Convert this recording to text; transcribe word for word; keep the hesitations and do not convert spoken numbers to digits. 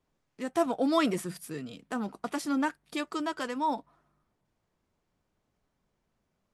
いや、多分重いんです、普通に。多分私のな記憶の中でも、